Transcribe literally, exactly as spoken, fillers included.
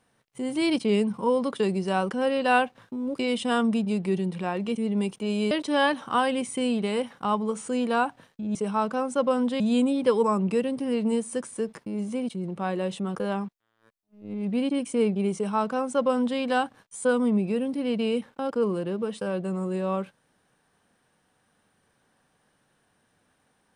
Sizler için oldukça güzel kareler, muhteşem video görüntüler getirmekteyiz. Erçel ailesiyle, ablasıyla, Hakan Sabancı yeğeniyle olan görüntülerini sık sık sizler için paylaşmakta. Biricik sevgilisi Hakan Sabancı'yla samimi görüntüleri akılları başlardan alıyor.